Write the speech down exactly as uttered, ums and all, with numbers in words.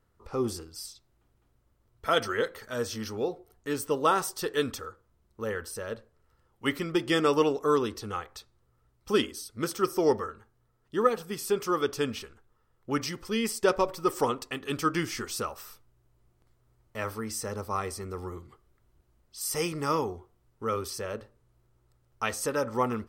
Poses. Padric, as usual, is the last to enter, Laird said. We can begin a little early tonight. Please, Mister Thorburn, you're at the center of attention. Would you please step up to the front and introduce yourself? Every set of eyes in the room. Say no, Rose said. I said I'd run and